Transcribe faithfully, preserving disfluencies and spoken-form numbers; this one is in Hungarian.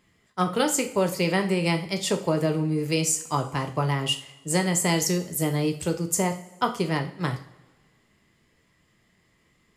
A Klasszik Portré vendége egy sokoldalú művész, Alpár Balázs, zeneszerző, zenei producer, akivel már